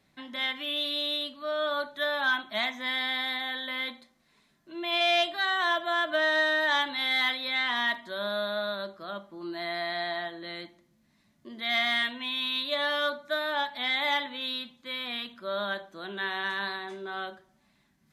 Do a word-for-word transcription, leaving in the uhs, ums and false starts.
The weak votum ezelőtt még a babám eljárt a kapum előtt, de mióta elvitték katonának,